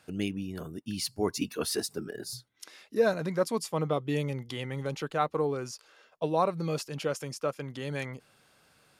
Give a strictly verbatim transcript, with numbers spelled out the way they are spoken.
maybe, you know, the esports ecosystem is. Yeah, and I think that's what's fun about being in gaming venture capital is a lot of the most interesting stuff in gaming